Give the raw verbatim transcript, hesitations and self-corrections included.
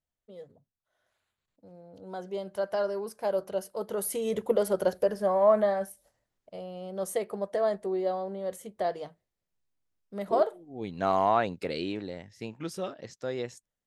mismo. Mm, Más bien tratar de buscar otras, otros círculos, otras personas. Eh, no sé, ¿cómo te va en tu vida universitaria? ¿Mejor? Uy, no, increíble. Sí, incluso estoy,